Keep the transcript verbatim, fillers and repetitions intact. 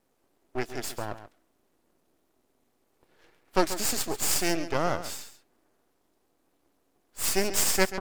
with his Father. Folks, this is what sin does. Sin separates